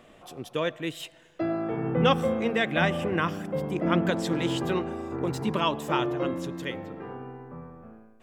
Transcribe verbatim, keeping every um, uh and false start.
Und deutlich, noch in der gleichen Nacht die Anker zu lichten und die Brautfahrt anzutreten.